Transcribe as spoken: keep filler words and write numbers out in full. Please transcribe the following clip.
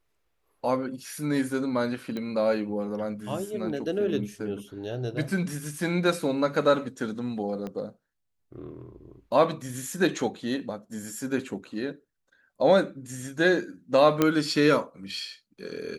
Abi ikisini de izledim, bence film daha iyi bu arada. Ben Hayır, dizisinden çok neden öyle filmini sevdim. düşünüyorsun ya, neden? Bütün dizisini de sonuna kadar bitirdim bu arada. Hmm. Abi dizisi de çok iyi. Bak dizisi de çok iyi. Ama dizide daha böyle şey yapmış.